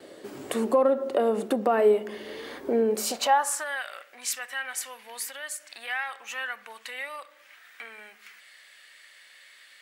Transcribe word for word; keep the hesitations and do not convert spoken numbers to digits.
в город в Дубае. Сейчас, несмотря на свой возраст, я уже работаю